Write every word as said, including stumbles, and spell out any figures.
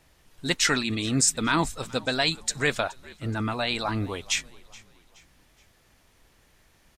literally means the mouth of the Belait River in the Malay language.